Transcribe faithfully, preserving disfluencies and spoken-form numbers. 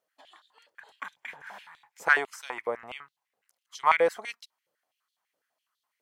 사육사이 번님, 주말에 소개팅